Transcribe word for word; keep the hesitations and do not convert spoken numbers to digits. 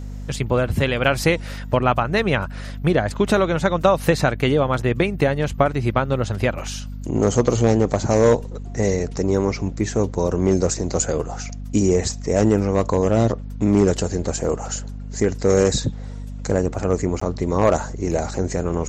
sin poder celebrarse por la pandemia. Mira, escucha lo que nos ha contado César, que lleva más de veinte años participando en los encierros. Nosotros el año pasado eh, teníamos un piso por mil doscientos euros y este año nos va a cobrar mil ochocientos euros. Cierto es que el año pasado lo hicimos a última hora y la agencia no nos